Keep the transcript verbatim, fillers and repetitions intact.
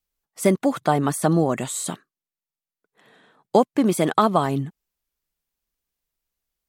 sen puhtaimmassa muodossa. Oppimisen avain